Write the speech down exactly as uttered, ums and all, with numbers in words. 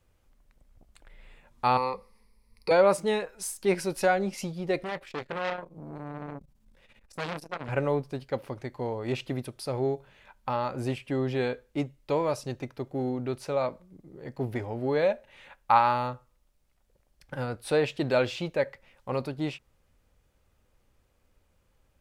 A to je vlastně z těch sociálních sítí tak nějak všechno. Snažím se tam hrnout teďka fakt jako ještě víc obsahu a zjišťuju, že i to vlastně TikToku docela jako vyhovuje. A co je ještě další, tak ono totiž